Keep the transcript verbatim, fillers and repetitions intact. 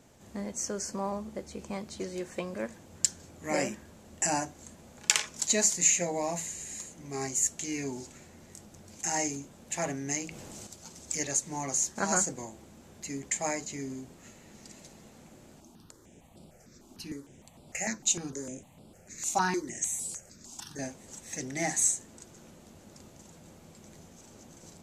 And it's so small that you can't use your finger. Right. Uh, just to show off my skill, I try to make it as small as possible uh-huh. to try to to capture the fineness, the finesse.